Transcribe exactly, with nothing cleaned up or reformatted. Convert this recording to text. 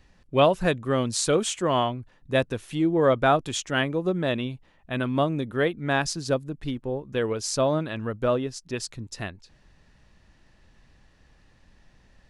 Wealth had grown so strong that the few were about to strangle the many, and among the great masses of the people there was sullen and rebellious discontent.